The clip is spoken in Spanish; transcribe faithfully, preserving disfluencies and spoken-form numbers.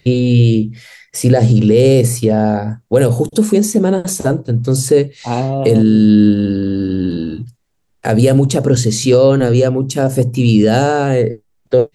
si, si las iglesias. Bueno, justo fui en Semana Santa, entonces Ah, el, había mucha procesión, había mucha festividad. eh,